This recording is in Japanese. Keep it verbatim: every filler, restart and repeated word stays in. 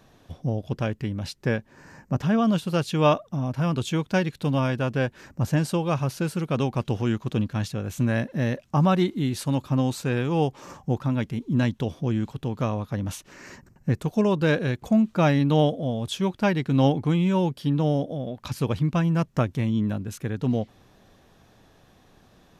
答えていまして、まあ、台湾の人たちは台湾と中国大陸との間で、まあ、戦争が発生するかどうかということに関してはですね、えー、あまりその可能性を考えていないということが分かります。ところで今回の中国大陸の軍用機の活動が頻繁になった原因なんですけれども、